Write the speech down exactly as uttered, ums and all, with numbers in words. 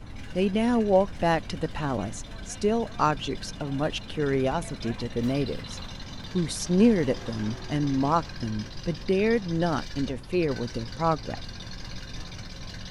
They now walk back to the palace, still objects of much curiosity to the natives, who sneered at them and mocked them, but dared not interfere with their progress.